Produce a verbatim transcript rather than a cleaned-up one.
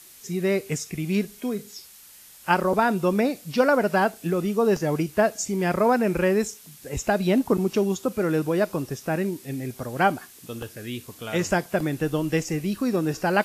¿sí? De escribir tweets arrobándome. Yo la verdad lo digo desde ahorita, si me arroban en redes está bien, con mucho gusto, pero les voy a contestar en, en el programa. Donde se dijo, claro. Exactamente, donde se dijo y donde está la